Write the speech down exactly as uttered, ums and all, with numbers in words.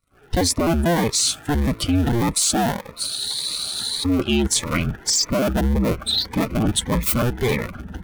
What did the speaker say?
is the voice from the kingdom of souls, answering stubborn lips that once were so dear.